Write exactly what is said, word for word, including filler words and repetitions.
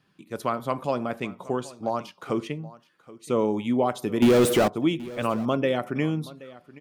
That's why I'm, so I'm calling my thing course launch coaching. So you watch the videos throughout the week, and on Monday afternoons,